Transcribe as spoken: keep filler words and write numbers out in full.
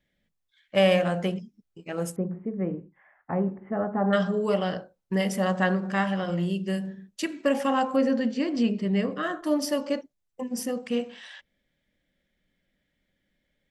É, ela tem que, elas têm que se ver. Aí, se ela tá na rua, ela, né, se ela tá no carro, ela liga, tipo, para falar coisa do dia a dia, entendeu? Ah, tô não sei o quê, tô não sei o quê.